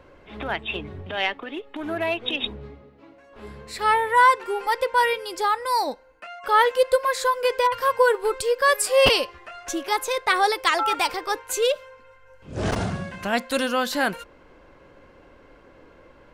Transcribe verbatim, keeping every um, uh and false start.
আছেন, দয়া করে পুনরায় চেষ্টা। সারা রাত ঘুমাতে পারিনি জানো, কালকে তোমার সঙ্গে দেখা করব, ঠিক আছে? ঠিক আছে, তাহলে কালকে দেখা করছি। তাই তোরে রোশন,